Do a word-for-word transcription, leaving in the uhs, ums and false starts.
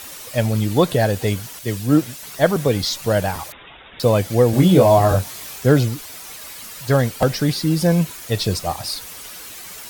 And when you look at it, they, they root, everybody's spread out. So like where we are, there's, during archery season, it's just us.